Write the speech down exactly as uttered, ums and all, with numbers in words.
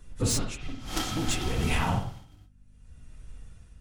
For such people, won't you anyhow?